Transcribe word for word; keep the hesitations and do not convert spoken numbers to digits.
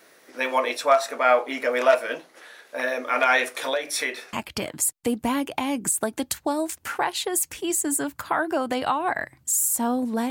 They wanted to ask about Ego eleven, um, and I have collated detectives. They bag eggs like the twelve precious pieces of cargo they are. So let